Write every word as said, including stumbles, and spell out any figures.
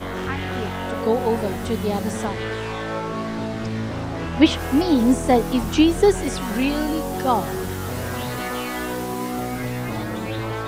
to go over to the other side. Which means that if Jesus is really God,